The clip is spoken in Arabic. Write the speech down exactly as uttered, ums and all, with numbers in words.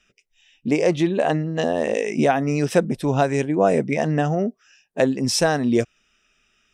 لأجل أن يعني يثبتوا هذه الرواية بأنه الإنسان اللي